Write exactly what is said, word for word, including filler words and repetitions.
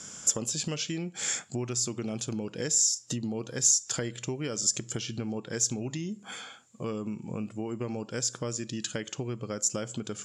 zwanzig Maschinen, wo das sogenannte Mode S, die Mode S-Trajektorie, also es gibt verschiedene Mode S-Modi, ähm, und wo über Mode S quasi die Trajektorie bereits live mit der